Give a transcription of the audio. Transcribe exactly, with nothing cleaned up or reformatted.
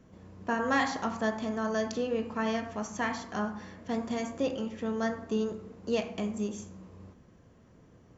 but much of the technology required for such a fantastic instrument didn't yet exist